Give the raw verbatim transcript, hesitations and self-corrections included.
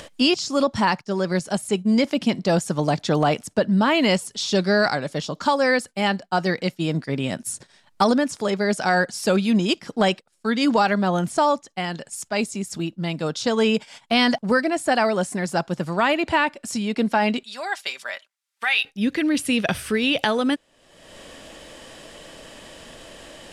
Each little pack delivers a significant dose of electrolytes, but minus sugar, artificial colors, and other iffy ingredients. Element's flavors are so unique, like fruity watermelon salt and spicy sweet mango chili. And we're going to set our listeners up with a variety pack so you can find your favorite. Right. You can receive a free Element